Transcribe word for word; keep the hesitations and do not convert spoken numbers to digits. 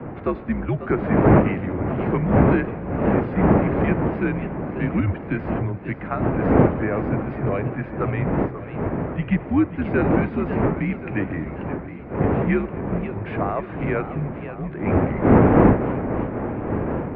aus dem Lukas-Evangelium. Ich vermute, es sind die vierzehn berühmtesten und bekanntesten Verse des Neuen Testaments. Die Geburt des Erlösers in Bethlehem, mit Hirten und Schafherden und Engeln.